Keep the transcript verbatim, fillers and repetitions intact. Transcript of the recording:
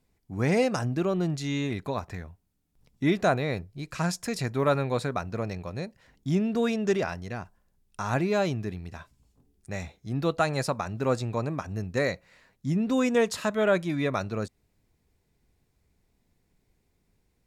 왜 만들었는지일 것 같아요. 일단은 이 카스트 제도라는 것을 만들어낸 거는 인도인들이 아니라 아리아인들입니다. 네, 인도 땅에서 만들어진 거는 맞는데 인도인을 차별하기 위해 만들어진